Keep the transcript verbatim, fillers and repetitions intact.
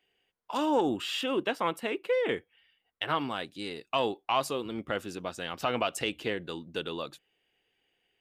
Oh, shoot, that's on Take Care. And I'm like, yeah. Oh, also, let me preface it by saying I'm talking about Take Care, the, the deluxe.